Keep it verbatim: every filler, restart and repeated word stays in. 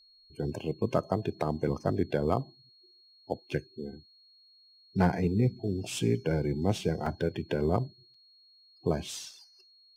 Tujuan tersebut akan ditampilkan di dalam objeknya. Nah, ini fungsi dari mesh yang ada di dalam Flash.